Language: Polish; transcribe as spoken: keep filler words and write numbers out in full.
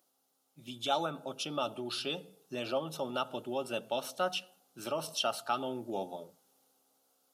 "Widziałem oczyma duszy leżącą na podłodze postać z roztrzaskaną głową."